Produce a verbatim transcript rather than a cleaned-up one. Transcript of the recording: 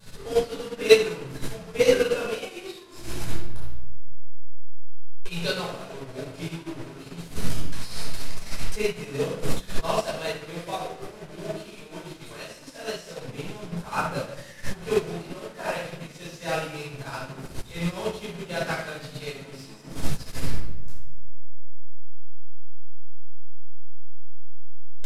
ponto do Pedro. O Pedro também é isso. Então, não, o que você entendeu? Nossa, mas eu falo, o Hulk hoje, com essa seleção bem montada, porque o Hulk não é um cara que precisa ser alimentado. Ele não é o tipo de atacante que ele precisa.